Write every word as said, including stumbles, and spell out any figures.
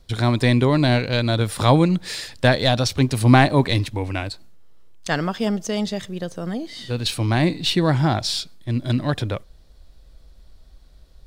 Dus we gaan meteen door naar, uh, naar de vrouwen. Daar, ja, daar springt er voor mij ook eentje bovenuit. Nou, dan mag jij meteen zeggen wie dat dan is. Dat is voor mij Shira Haas in Unorthodox.